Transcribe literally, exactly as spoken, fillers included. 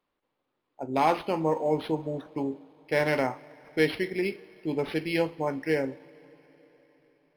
A large number also moved to Canada, specifically to the city of Montreal.